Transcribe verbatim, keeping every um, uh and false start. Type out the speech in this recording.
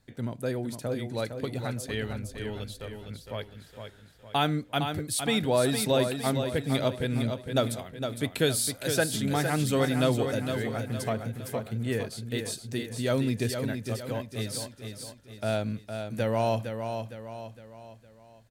them up. They always tell you like put your hands here and do all this stuff. And it's like I'm I'm speed wise like I'm picking it up in no time because essentially my hands already know what they're doing. I've been typing for fucking years. It's the the only disconnect I've got is um there are there are there are there are